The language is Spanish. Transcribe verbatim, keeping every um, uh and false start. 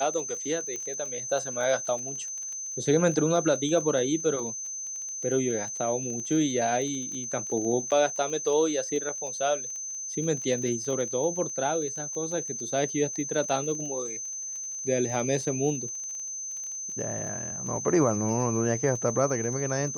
aunque fíjate que también esta semana he gastado mucho. Yo sé que me entró una platica por ahí, pero, pero yo he gastado mucho y ya, y, y tampoco para gastarme todo y así irresponsable. ¿Sí me entiendes? Y sobre todo por trago y esas cosas que tú sabes que yo estoy tratando como de, de alejarme de ese mundo. Ya, ya, ya. No, pero igual no, no tenías que gastar plata. Créeme que nadie en